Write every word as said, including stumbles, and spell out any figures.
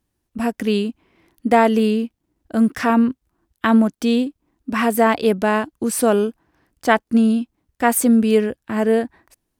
भाकरी, दालि, ओंखाम, आमथि, भाजा एबा उसल, चाटनि, काशिमबीर आरो